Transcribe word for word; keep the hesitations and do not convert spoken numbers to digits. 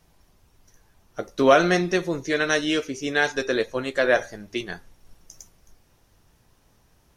Actualmente funcionan allí oficinas de Telefónica de Argentina.